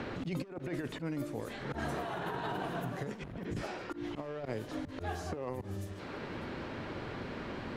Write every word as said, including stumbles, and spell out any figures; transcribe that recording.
you get a bigger tuning fork. Okay. All right. So.